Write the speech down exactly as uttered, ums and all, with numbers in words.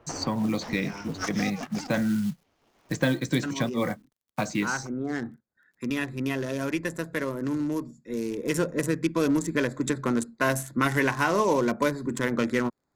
son los que los que me me están están estoy Están escuchando moviendo. ahora. Así Ah, es. genial. Genial, genial. Eh, ahorita estás, pero en un mood. Eh, eso, ¿ese tipo de música la escuchas cuando estás más relajado o la puedes escuchar en cualquier momento?